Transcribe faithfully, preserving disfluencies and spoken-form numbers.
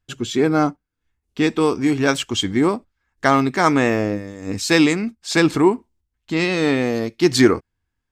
είκοσι ένα και το δύο χιλιάδες είκοσι δύο, κανονικά με sell-in, sell-through και, και τζίρο.